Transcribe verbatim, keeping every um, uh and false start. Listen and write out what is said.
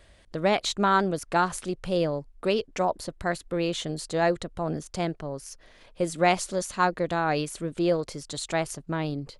The wretched man was ghastly pale, great drops of perspiration stood out upon his temples. His restless, haggard eyes revealed his distress of mind.